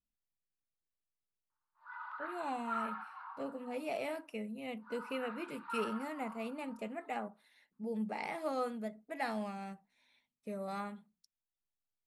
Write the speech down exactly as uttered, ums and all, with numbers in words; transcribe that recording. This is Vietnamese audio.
Đúng rồi, tôi cũng thấy vậy á, kiểu như là từ khi mà biết được chuyện á là thấy Nam Chánh bắt đầu buồn bã hơn và bắt đầu à, kiểu à,